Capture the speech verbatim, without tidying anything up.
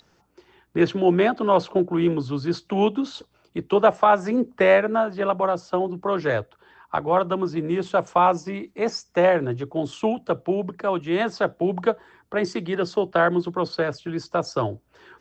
Nesse momento, nós concluímos os estudos e toda a fase interna de elaboração do projeto. Agora damos início à fase externa de consulta pública, audiência pública, para em seguida soltarmos o processo de licitação.